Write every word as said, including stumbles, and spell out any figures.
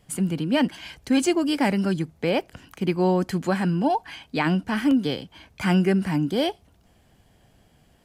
말씀드리면 돼지고기 갈은 거 육백, 그리고 두부 한 모, 양파 한 개, 당근 반 개,